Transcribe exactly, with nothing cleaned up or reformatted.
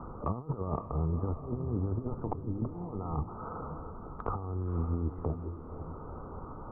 あなたは女性に女性がそこにいるような感じしかし